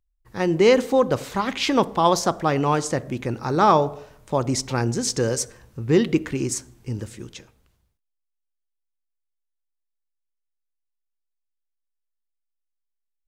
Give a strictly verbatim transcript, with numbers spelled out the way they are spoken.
And therefore, the fraction of power supply noise that we can allow for these transistors will decrease in the future.